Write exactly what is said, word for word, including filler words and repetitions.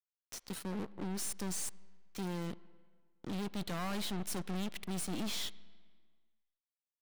davon aus, dass die Liebe da ist und so bleibt, wie sie ist.